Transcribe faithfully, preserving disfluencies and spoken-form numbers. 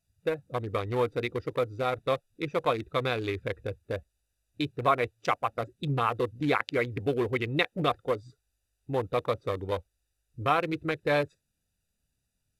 Tette, amiben a nyolcadikosokat zárta, és a kalitka mellé fektette. Itt van egy csapat az imádott diákjaidból, hogy ne unatkozz, mondta kacagva. Bármit megtehetsz,